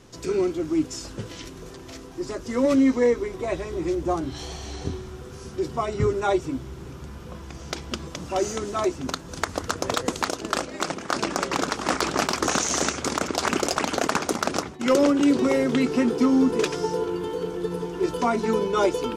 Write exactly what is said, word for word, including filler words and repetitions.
two hundred weeks. Is that the only way we'll get anything done is by uniting. By uniting. The only way we can do this is by uniting.